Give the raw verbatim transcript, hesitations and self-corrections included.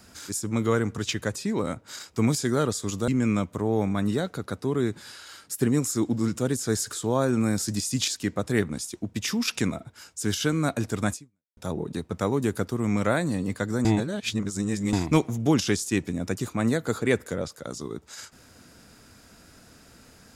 Если мы говорим про Чикатило, то мы всегда рассуждаем именно про маньяка, который стремился удовлетворить свои сексуальные, садистические потребности. У Печушкина совершенно альтернативная патология. Патология, которую мы ранее никогда не видели, не без mm. ну, в большей степени. О таких маньяках редко рассказывают.